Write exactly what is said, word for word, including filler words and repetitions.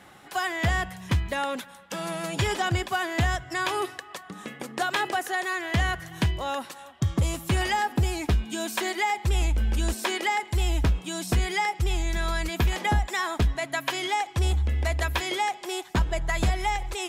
Pon lockdown, mm, you got me pon lock now. You got my person on lock. Oh, if you love me, you should let me. You should let me. You should let me know. And if you don't know, better feel let me. Better feel let me. I better you let me.